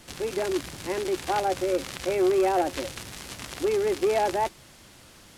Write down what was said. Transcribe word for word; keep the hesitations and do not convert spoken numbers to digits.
freedom and equality a reality. We revere that